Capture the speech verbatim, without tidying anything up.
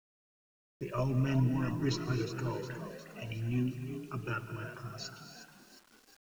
The old man wore a breastplate of gold, and he knew about my past.